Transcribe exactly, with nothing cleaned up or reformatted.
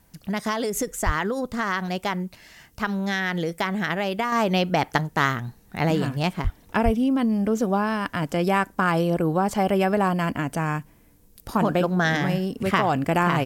นะคะหรือศึกษาลู่ทางในการทำงานหรือการหารายได้ในแบบต่างๆอะไรอย่างนี้ค่ะอะไรที่มันรู้สึกว่าอาจจะยากไปหรือว่าใช้ระยะเวลานานอาจจะผ่อนไปลงมาไว้ก่อนก็ได้